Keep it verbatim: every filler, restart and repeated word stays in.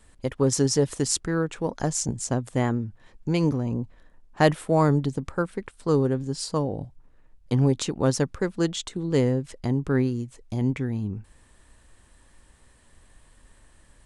It was as if the spiritual essence of them, mingling, had formed the perfect fluid of the soul, in which it was a privilege to live and breathe and dream.